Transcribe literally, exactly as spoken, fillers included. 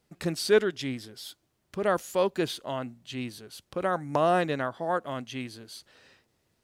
consider Jesus. Put our focus on Jesus. Put our mind and our heart on Jesus.